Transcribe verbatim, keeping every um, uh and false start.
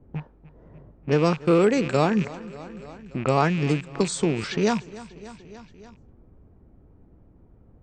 Det var høl i garn. Garn ligger på solsida.